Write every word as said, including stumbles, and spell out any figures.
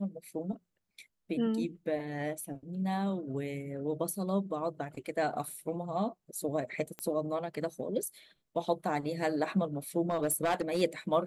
المفرومة. مم. بنجيب آه، سمنة و- وبصلة، بقعد بعد كده أفرمها صغير، حتت صغننة كده خالص، وأحط عليها اللحمة المفرومة بس بعد ما هي تحمر